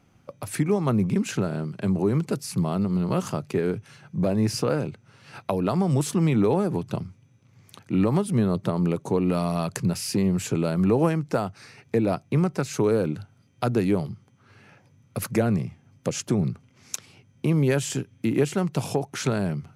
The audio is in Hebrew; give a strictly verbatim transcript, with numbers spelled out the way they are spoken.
אפילו המנהיגים שלהם, הם רואים את עצמם, אני אומר לך, כבני ישראל. העולם המוסלמי לא אוהב אותם. לא מזמין אותם לכל הכנסים שלהם, לא רואים את ה... אלא אם אתה שואל, עד היום, אפגני, פשטון, אם יש, יש להם את החוק שלהם,